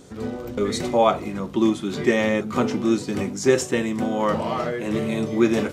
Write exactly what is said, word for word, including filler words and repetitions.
It was taught, you know, blues was dead, country blues didn't exist anymore, and, and within a